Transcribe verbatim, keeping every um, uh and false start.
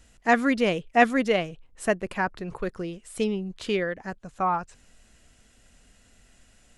"Every day, every day," said the captain quickly, seeming cheered at the thought.